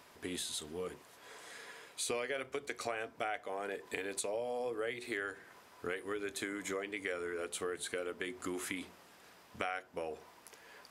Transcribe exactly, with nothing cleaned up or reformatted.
pieces of wood. So I got to put the clamp back on it, and it's all right here, right where the two join together. That's where it's got a big goofy back bow.